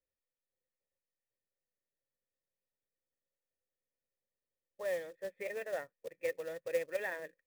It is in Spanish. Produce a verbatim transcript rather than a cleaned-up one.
Bueno, eso sí es verdad, porque por, lo- por ejemplo la,